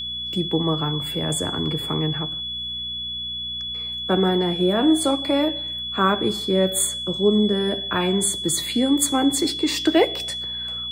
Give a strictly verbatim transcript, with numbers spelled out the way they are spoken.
die Bumerang-Ferse angefangen habe. Bei meiner Herrensocke habe ich jetzt Runde eins bis vierundzwanzig gestrickt